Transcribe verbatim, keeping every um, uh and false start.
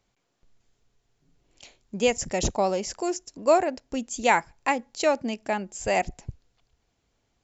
детская школа искусств город пытьях отчетный концерт